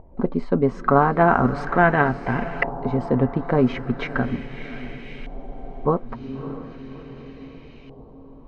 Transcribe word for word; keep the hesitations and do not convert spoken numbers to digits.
proti sobě skládá a rozkládá tak, že se dotýkají špičkami. Bod